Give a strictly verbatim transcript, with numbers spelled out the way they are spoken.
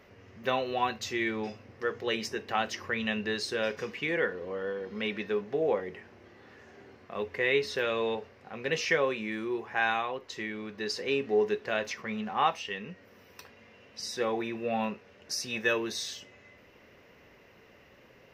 don't want to replace the touchscreen on this uh, computer, or maybe the board. Okay, so I'm gonna show you how to disable the touchscreen option so we won't see those